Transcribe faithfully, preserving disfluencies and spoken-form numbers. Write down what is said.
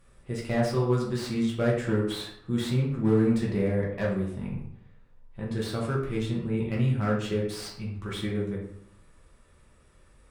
His castle was besieged by troops who seemed willing to dare everything, and to suffer patiently any hardships in pursuit of victory.